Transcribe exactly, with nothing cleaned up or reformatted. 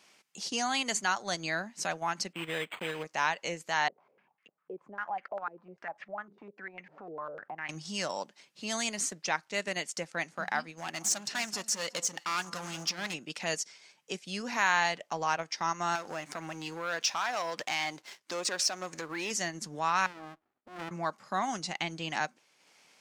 healing is not linear. So I want to be very clear with that, is that it's not like, oh, I do steps one, two, three, and four, and I'm healed. Healing is subjective, and it's different for everyone. And sometimes it's a it's an ongoing journey, because if you had a lot of trauma when, from when you were a child, and those are some of the reasons why you're more prone to ending up